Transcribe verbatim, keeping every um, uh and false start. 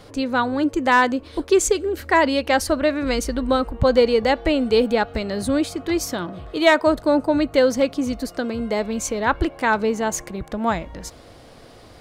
a uma entidade, o que significaria que a sobrevivência do banco poderia depender de apenas uma instituição. E de acordo com o comitê, os requisitos também devem ser aplicáveis às criptomoedas.